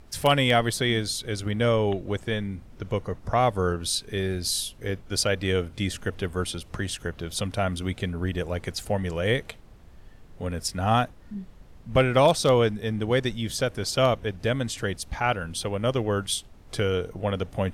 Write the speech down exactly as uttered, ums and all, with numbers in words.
It's funny, obviously, as as we know within the book of Proverbs, is it this idea of descriptive versus prescriptive. Sometimes we can read it like it's formulaic when it's not. Mm. But it also, in, in the way that you've set this up, it demonstrates patterns. So in other words, to one of the points